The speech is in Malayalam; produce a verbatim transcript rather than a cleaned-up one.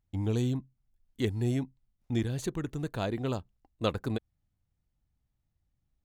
ഇങ്ങളെയും എന്നെയും നിരാശപ്പെടുത്തുന്ന കാര്യങ്ങളാ നടക്കുന്നെ.